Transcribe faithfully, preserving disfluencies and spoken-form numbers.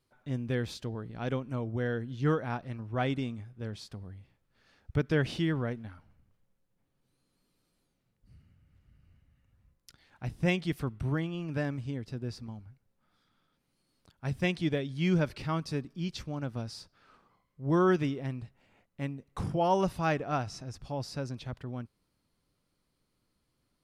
in their story. I don't know where you're at in writing their story, but they're here right now. I thank you for bringing them here to this moment. I thank you that you have counted each one of us worthy and, and qualified us, as Paul says in chapter one,